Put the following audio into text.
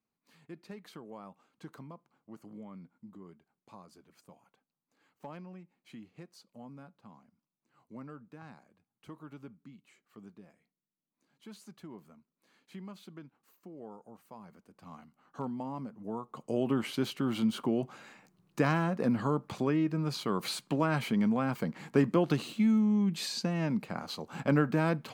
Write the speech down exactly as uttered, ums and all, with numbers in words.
It takes her a while to come up with one good, positive thought. Finally, she hits on that time when her dad took her to the beach for the day. Just the two of them. She must have been four or five at the time. Her mom at work, older sisters in school. Dad and her played in the surf, splashing and laughing. They built a huge sand castle, and her dad